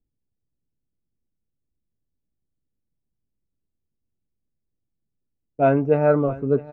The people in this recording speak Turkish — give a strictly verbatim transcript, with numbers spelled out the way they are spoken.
Bence her masada